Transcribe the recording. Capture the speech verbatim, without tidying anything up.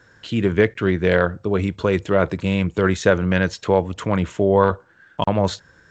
key to victory there, the way he played throughout the game, thirty-seven minutes, twelve of twenty-four, almost